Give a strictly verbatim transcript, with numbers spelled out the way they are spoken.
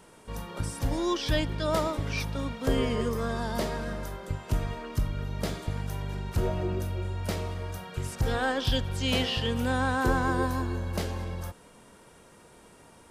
Послушай то, что было, и скажет тишина.